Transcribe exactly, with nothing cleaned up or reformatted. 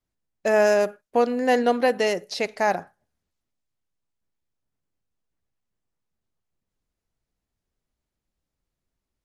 Eh, ponle el nombre de Checara.